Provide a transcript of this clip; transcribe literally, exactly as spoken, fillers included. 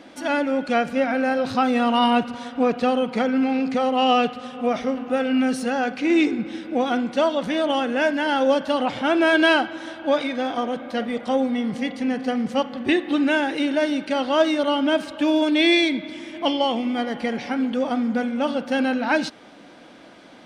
يسألك فعل الخيرات وترك المنكرات وحب المساكين وأن تغفر لنا وترحمنا، وإذا أردت بقوم فتنة فاقبضنا إليك غير مفتونين. اللهم لك الحمد أن بلغتنا العشر